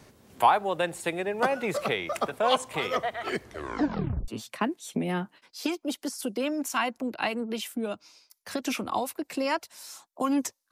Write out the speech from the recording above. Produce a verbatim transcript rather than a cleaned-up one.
Fine, well then sing it in Randy's key, the first key. Ich kann nicht mehr. Ich hielt mich bis zu dem Zeitpunkt eigentlich für kritisch und aufgeklärt und